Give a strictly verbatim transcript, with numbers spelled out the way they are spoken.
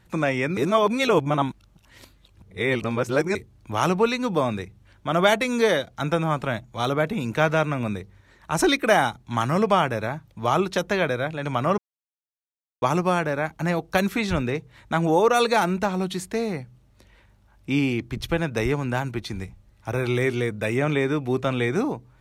ఎన్నో ఒంగిలో మనం ఏ బస్ లేదు. వాళ్ళ బౌలింగ్ బాగుంది, మన బ్యాటింగ్ అంతంత మాత్రమే. వాళ్ళ బ్యాటింగ్ ఇంకా దారుణంగా ఉంది. అసలు ఇక్కడ మనోళ్ళు బాగా ఆడారా, వాళ్ళు చెత్తగా ఆడారా, లేదంటే మనోళ్ళు వాళ్ళు బాగా ఆడారా అనే ఒక కన్ఫ్యూజన్ ఉంది నాకు. ఓవరాల్గా అంతా ఆలోచిస్తే ఈ పిచ్ పైన దయ్యం ఉందా అనిపించింది. అరే లేదు లేదు, దయ్యం లేదు, భూతం లేదు,